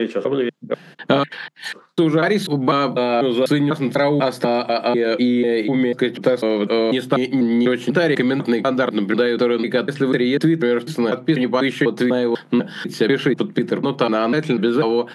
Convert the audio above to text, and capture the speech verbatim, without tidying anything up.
Сужарис занес трау аста и умеет не стал не очень тарик комментарий стандартно придает если вы твиттер подписывайте еще твит на его пишите под Питер но то она обязательно без того